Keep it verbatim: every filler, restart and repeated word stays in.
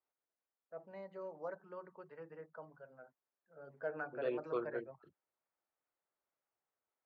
अपने जो वर्कलोड को धीरे-धीरे कम करना अ, करना करे मतलब बिल्कुल, करेगा। बिल्कुल।